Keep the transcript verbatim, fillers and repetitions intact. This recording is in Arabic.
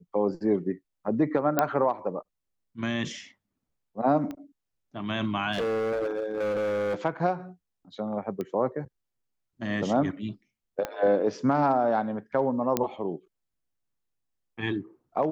الفوازير دي. هديك كمان اخر واحده بقى. ماشي تمام تمام معاك. آه فاكهه عشان انا بحب الفواكه. ماشي تمام. جميل. آه اسمها يعني متكون من اربع حروف. حلو. اول